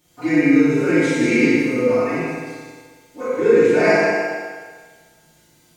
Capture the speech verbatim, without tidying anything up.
giving them thanksgiving for the money. What good is that?